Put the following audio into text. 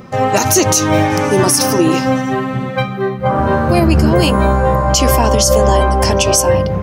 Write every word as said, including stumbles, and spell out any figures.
That's it! We must flee. Where are we going? To your father's villa in the countryside.